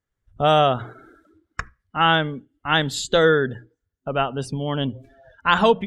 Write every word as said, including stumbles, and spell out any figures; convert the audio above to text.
Uh, I'm I'm stirred about this morning. I hope